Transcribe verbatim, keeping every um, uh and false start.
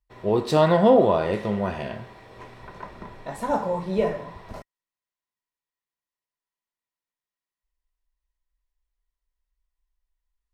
お茶の方がええと思えへん？朝はコーヒーやろ。